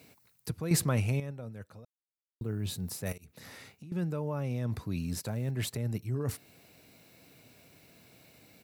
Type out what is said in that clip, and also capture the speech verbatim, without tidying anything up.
to place my hand on their shoulders and say, even though I am pleased, I understand that you're a